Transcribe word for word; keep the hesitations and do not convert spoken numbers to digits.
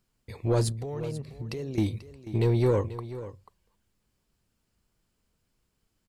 Was born in Delhi, New York.